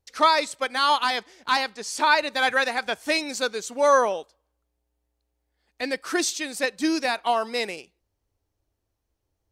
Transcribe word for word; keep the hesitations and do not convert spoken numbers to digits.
Christ, but now I have, I have decided that I'd rather have the things of this world. And the Christians that do that are many.